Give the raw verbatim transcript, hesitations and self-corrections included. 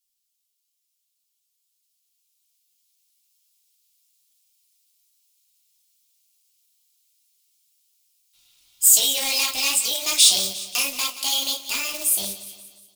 Sur la place du marché, un baptême est annoncé.